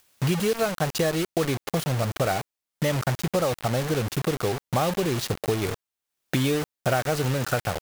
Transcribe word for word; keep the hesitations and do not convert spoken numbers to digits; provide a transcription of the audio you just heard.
गिदिर रांखान्थियारि अडिट फसंथानफोरा नेमखान्थिफोराव थानाय गोरोन्थिफोरखौ माबोरै सोबख'यो, बेयो रागा जोंनो ओंखारथाव।